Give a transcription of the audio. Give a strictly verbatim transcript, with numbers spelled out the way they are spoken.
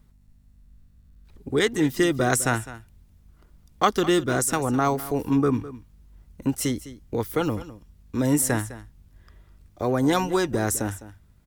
Wadi mfe baasa. Ɔtɔ do baasa wɔ n'awofo mbam. Nti wɔfrɛ no Mansa. Ɔwɔ nyambo baasa.